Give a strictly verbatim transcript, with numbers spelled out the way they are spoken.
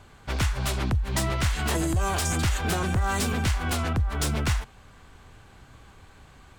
I lost my mind.